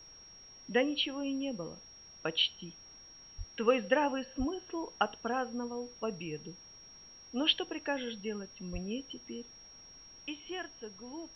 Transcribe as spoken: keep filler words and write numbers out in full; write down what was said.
Да ничего и не было, почти. Твой здравый смысл отпраздновал победу. Но что прикажешь делать мне теперь? И сердце глупо.